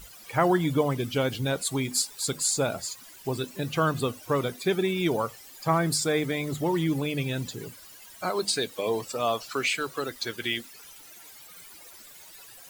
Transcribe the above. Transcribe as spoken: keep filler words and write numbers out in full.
how are you going to judge NetSuite's success? Was it in terms of productivity or time savings? What were you leaning into? I would say both. Uh, for sure, productivity.